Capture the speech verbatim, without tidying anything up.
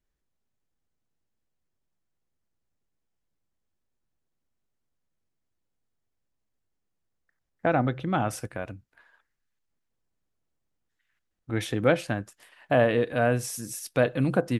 Caramba, que massa, cara. Gostei bastante. É, eu- as, expe- eu nunca tive